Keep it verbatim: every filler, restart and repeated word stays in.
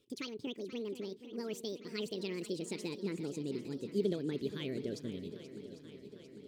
to try to empirically bring them to a lower state, a higher state of general anesthesia such that non-convulsive may be blunted, even though it might be higher a dose than they need.